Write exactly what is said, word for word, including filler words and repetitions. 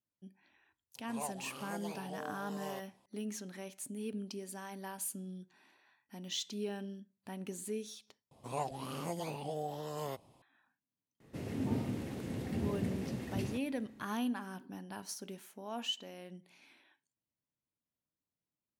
Ganz entspannt deine Arme links und rechts neben dir sein lassen, deine Stirn, dein Gesicht. Und bei jedem Einatmen darfst du dir vorstellen,